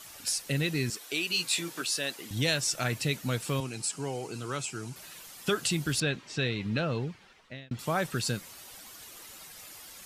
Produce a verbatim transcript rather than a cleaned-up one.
and it is eighty-two percent yes, I take my phone and scroll in the restroom. thirteen percent say no, and five percent